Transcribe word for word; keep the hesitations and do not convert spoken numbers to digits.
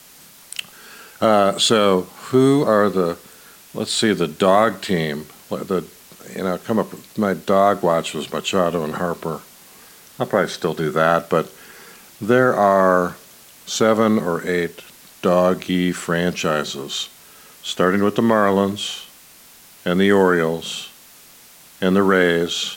Uh, so who are the, let's see, the dog team. The, you know, come up with, my dog watch was Machado and Harper. I'll probably still do that, but there are seven or eight doggy franchises, starting with the Marlins and the Orioles and the Rays